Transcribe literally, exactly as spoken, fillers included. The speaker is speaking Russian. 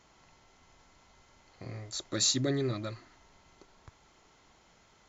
спасибо не надо